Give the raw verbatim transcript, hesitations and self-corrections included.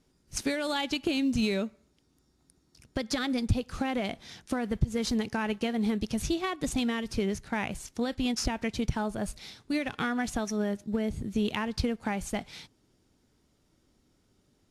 Spirit Elijah came to you. But John didn't take credit for the position that God had given him because he had the same attitude as Christ. Philippians chapter two tells us we are to arm ourselves with, with the attitude of Christ, that